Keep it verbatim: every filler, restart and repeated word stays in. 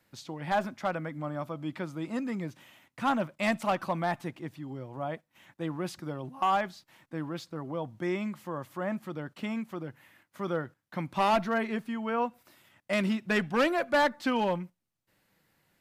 the story, hasn't tried to make money off of it, because the ending is kind of anticlimactic, if you will, right? They risk their lives, they risk their well-being for a friend, for their king, for their for their compadre, if you will. And he they bring it back to him,